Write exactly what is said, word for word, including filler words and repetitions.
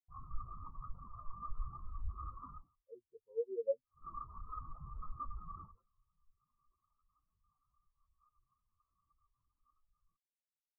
Ay, qué todo violento.